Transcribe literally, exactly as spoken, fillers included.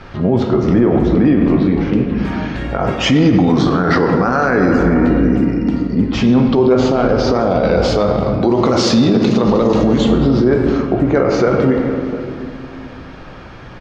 músicas, lia uns livros, enfim, artigos, né, jornais, e, e tinham toda essa, essa, essa burocracia que trabalhava com isso para dizer o que era certo e